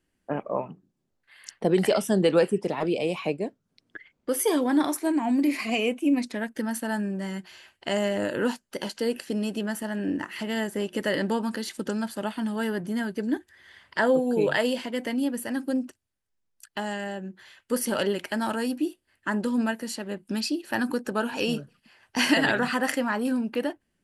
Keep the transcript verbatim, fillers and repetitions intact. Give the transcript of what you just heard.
اه اه. طب انتي اصلا دلوقتي بتلعبي اي حاجة؟ بصي، هو انا اصلا عمري في حياتي ما اشتركت مثلا. آه رحت اشترك في النادي مثلا، حاجه زي كده، لان بابا ما كانش فضلنا بصراحه ان هو يودينا ويجيبنا او اوكي. اي حاجه تانية. بس انا كنت آم، بصي هقول لك، انا قرايبي عندهم مركز شباب ماشي، فانا كنت بروح ايه، مم. تمام. اروح ارخم عليهم كده.